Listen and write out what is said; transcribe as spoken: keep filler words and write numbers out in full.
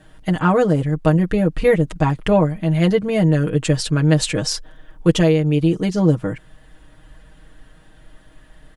An hour later, Bunderby appeared at the back door and handed me a note addressed to my mistress, which I immediately delivered.